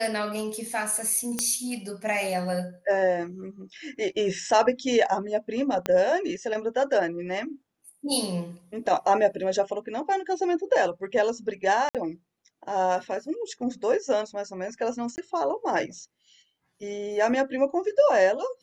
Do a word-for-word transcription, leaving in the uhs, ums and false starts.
alguém que faça sentido para ela. É, uhum. E, e sabe que a minha prima, a Dani, você lembra da Dani, né? Sim. Então, a minha prima já falou que não vai no casamento dela, porque elas brigaram ah, faz uns, acho que uns dois anos mais ou menos que elas não se falam mais. E a minha prima convidou ela,